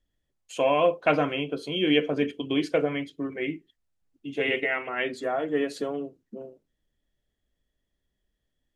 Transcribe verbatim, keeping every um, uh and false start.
Só casamento, assim, eu ia fazer, tipo, dois casamentos por mês e já ia ganhar mais, já, já ia ser um, um